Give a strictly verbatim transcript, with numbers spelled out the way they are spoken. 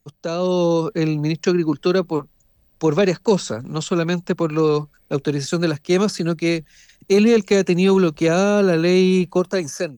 el ministro de Agricultura por, por varias cosas, no solamente por lo, la autorización de las quemas, sino que él es el que ha tenido bloqueada la ley corta de incendios.